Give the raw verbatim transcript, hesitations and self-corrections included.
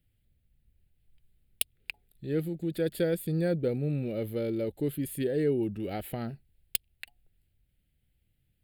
Yevu kutsetse si nye gbemumu eve le kofi si eye woɖu afã.